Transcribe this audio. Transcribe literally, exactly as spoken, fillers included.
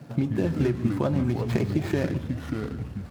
Mitte lebten vornehmlich tschechische